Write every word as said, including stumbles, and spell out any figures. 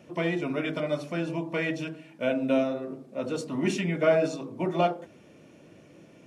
page, on Radio Telangana's Facebook page, and uh, just wishing you guys good luck.